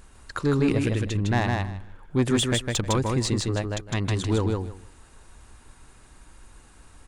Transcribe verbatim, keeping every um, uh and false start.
clearly evident in man, with respect to both his intellect and his will.